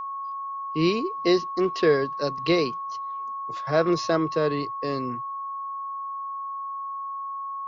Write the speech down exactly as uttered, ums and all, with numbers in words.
He is interred at Gate of Heaven Cemetery in